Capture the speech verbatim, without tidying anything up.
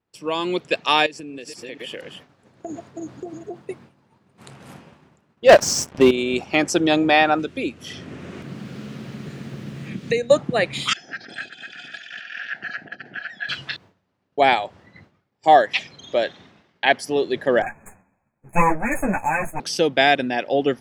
What's wrong with the eyes in this picture? Yes, the handsome young man on the beach. They look like sh- Wow. Harsh, but absolutely correct. The reason the eyes look so bad in that older